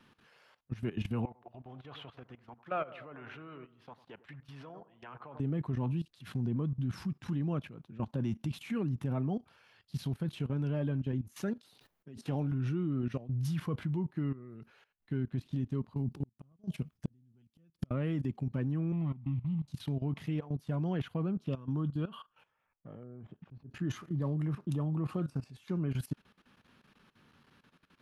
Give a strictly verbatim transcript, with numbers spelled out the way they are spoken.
Je vais, je vais re- rebondir sur cet exemple-là. Tu vois, le jeu, il est sorti il y a plus de dix ans. Il y a encore des mecs aujourd'hui qui font des modes de foot tous les mois. Tu vois. Genre, tu as des textures, littéralement, qui sont faites sur Unreal Engine cinq, et qui rendent le jeu genre dix fois plus beau que, que, que ce qu'il était auparavant. Tu vois. T'as des nouvelles quêtes, pareil, des compagnons, des villes qui sont recréées entièrement. Et je crois même qu'il y a un modeur. Euh, je sais plus, je- il est, anglo- il est anglophone, ça c'est sûr, mais je sais